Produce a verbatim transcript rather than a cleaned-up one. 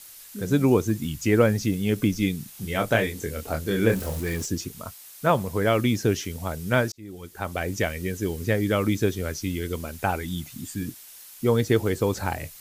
可是如果是以阶段性，因为毕竟你要带领整个团队认同这件事情嘛。那我们回到绿色循环，那其实我坦白讲一件事，我们现在遇到绿色循环其实有一个蛮大的议题，是用一些回收材